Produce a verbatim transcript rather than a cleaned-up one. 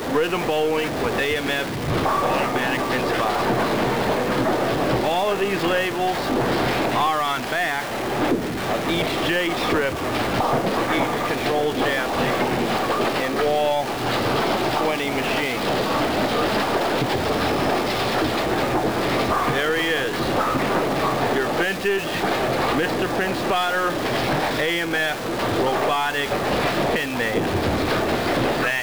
Rhythm bowling with A M F automatic pin spot. All of these labels are on back of each J strip, each control chassis in all twenty machines. There he is, your vintage Mister Pin Spotter A M F robotic pin man.